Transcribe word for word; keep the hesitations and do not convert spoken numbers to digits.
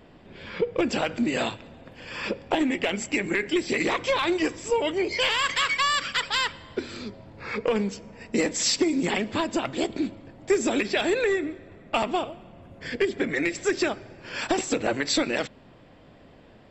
und hat mir eine ganz gemütliche Jacke angezogen. Und jetzt stehen hier ein paar Tabletten. Die soll ich einnehmen. Aber ich bin mir nicht sicher. Hast du damit schon erfahren?